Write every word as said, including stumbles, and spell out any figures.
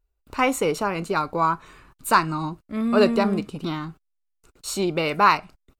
歹势少年这条歌赞哦、嗯、我就点入去听是袂歹，